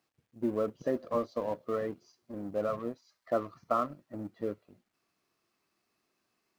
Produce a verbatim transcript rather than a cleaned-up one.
The website also operates in Belarus, Kazakhstan and Turkey.